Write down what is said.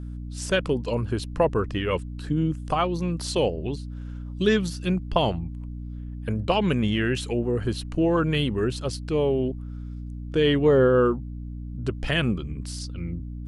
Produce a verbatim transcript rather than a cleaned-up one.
settled on his property of two thousand souls, lives in pomp, and domineers over his poor neighbors as though they were dependents and